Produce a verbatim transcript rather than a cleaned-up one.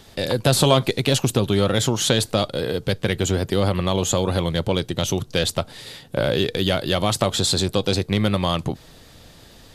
Tässä ollaan keskusteltu jo resursseista. Petteri kysyi heti ohjelman alussa urheilun ja politiikan suhteesta. Ja, ja vastauksessasi totesit nimenomaan